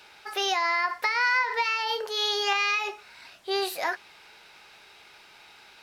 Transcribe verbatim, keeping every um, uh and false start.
Feel